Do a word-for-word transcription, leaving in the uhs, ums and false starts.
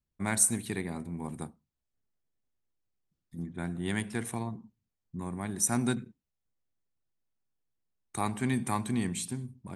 Mersin'e bir kere geldim bu arada. Güzel. Yemekler falan normal. Sen de tantuni, tantuni yemiştim.